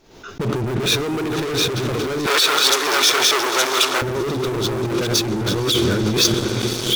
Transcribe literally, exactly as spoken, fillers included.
La publicació del manifest es permet diverses exposicions de governs per totes les entitats signatàries finalistes.